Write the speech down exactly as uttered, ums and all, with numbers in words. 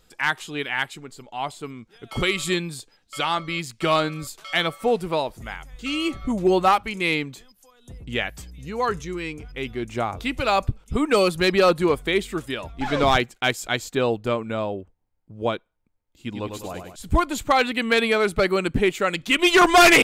actually an action with some awesome equations, zombies, guns, and a full developed map. He who will not be named yet. You are doing a good job. Keep it up. Who knows? Maybe I'll do a face reveal, even though I, I, I still don't know what he, he looks, looks like. like. Support this project and many others by going to Patreon and give me your money!